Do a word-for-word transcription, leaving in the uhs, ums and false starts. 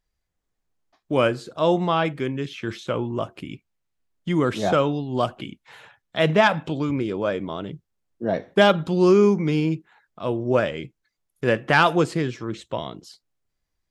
was, oh my goodness, you're so lucky. You are yeah. so lucky. And that blew me away, Monty. Right. That blew me away. That that was his response.